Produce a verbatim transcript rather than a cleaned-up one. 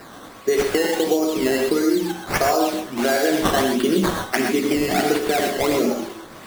They talk about Mercury, stars, dragons and kings, and he didn't understand any of it.